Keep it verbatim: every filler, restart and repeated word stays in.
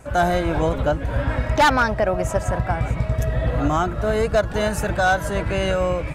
है ये बहुत गलत है। क्या मांग करोगे सर सरकार से? मांग तो ये करते हैं सरकार से कि वो